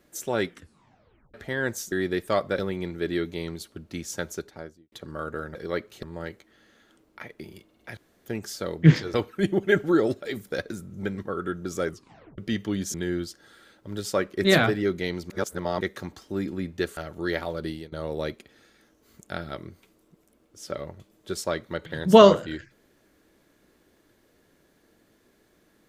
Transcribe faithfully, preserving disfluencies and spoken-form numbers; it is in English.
It's like parents' theory, they thought that killing in video games would desensitize you to murder. And like, I'm like, I, I think so, because anyone in real life that has been murdered besides the people you see in the news. I'm just like, it's yeah. video games, because them a completely different reality, you know, like, um, so just like my parents well, thought of you.